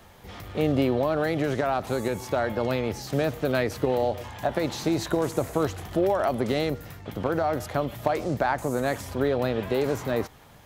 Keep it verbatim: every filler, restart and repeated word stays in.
In D one, Rangers got off to a good start. Delaney Smith, the nice goal. F H C scores the first four of the game, but the Bird Dogs come fighting back with the next three. Elena Davis, nice.